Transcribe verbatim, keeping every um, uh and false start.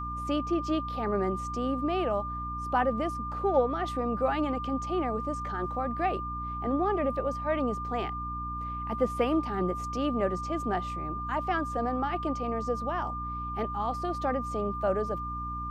C T G cameraman Steve Madel spotted this cool mushroom growing in a container with his Concord grape and wondered if it was hurting his plant. At the same time that Steve noticed his mushroom, I found some in my containers as well, and also started seeing photos of